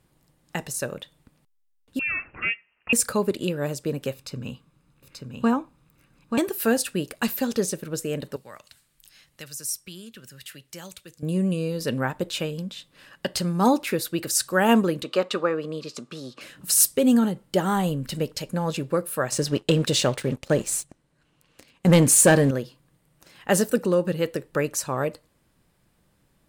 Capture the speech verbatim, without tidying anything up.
episode. This COVID era has been a gift to me. To me. Well, well, in the first week, I felt as if it was the end of the world. There was a speed with which we dealt with new news and rapid change, a tumultuous week of scrambling to get to where we needed to be, of spinning on a dime to make technology work for us as we aimed to shelter in place. And then suddenly, as if the globe had hit the brakes hard,